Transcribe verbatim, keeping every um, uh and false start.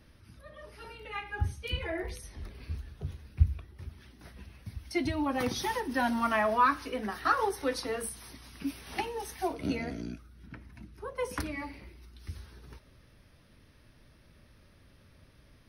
I'm coming back upstairs to do what I should have done when I walked in the house, which is hang this coat here, put this here,